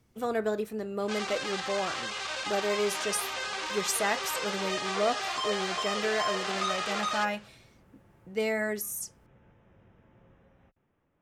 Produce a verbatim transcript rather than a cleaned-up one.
vulnerability from the moment that you're born, whether it is just your sex or the way that you look or your gender or the way you identify. There's